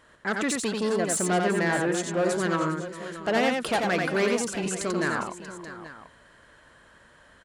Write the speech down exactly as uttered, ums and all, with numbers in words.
After speaking of some other matters, Rose went on, "But I have kept my greatest peace till now.